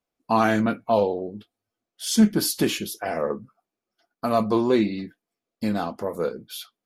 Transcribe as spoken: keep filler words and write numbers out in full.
I am an old, superstitious Arab, and I believe in our proverbs.